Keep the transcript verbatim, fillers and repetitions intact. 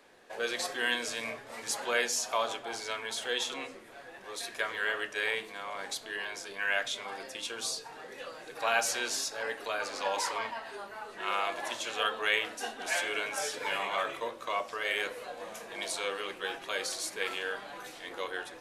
Best experience in, in this place, College of Business Administration, was to come here every day, you know, experience the interaction with the teachers. The classes, every class is awesome. Uh, the teachers are great, the students, you know, are co cooperative, and it's a really great place to stay here and go here to.